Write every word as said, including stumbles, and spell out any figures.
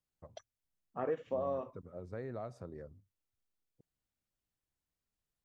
عارفها اه. بتبقى زي العسل يعني.